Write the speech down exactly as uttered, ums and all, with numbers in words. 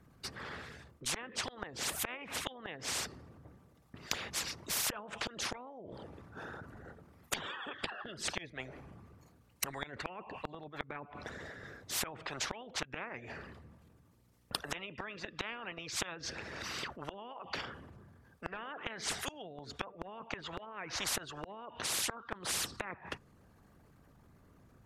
gentleness, faithfulness, self-control. Excuse me. And we're going to talk a little bit about self-control today. And then he brings it down and he says, walk not as fools, but walk as wise. He says, walk circumspect.